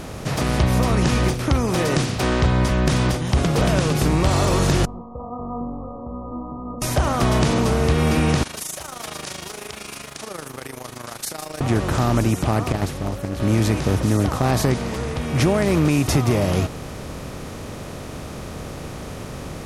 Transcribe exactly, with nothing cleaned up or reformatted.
Your comedy podcast for all things music, both new and classic. Joining me today